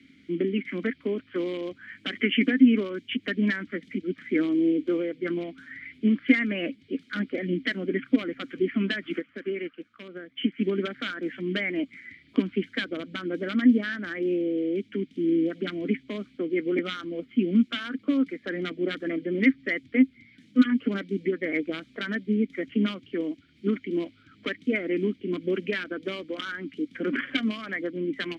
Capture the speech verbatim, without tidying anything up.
un bellissimo percorso partecipativo, cittadinanza e istituzioni, dove abbiamo insieme anche all'interno delle scuole fatto dei sondaggi per sapere che cosa ci si voleva fare. Sono bene confiscato la banda della Magliana e, e tutti abbiamo risposto che volevamo sì un parco che è stato inaugurato nel duemilasette, ma anche una biblioteca. Strana Dizia, Finocchio, l'ultimo quartiere, l'ultima borgata dopo anche Torre della Monaca, quindi siamo